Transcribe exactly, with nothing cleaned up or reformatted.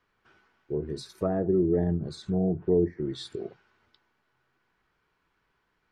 for his father ran a small grocery store.